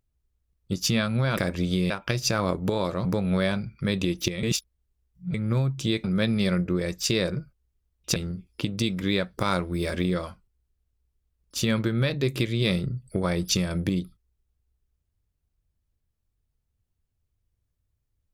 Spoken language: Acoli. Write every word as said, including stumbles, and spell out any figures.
I ceng angwen ka rye dakke cawa aboro bongwen me dyeceng nwongo tye me nino dwe acel ceng ki digri apar wi aryo. Ceng obimedde ki ryeny wa i ceng abic.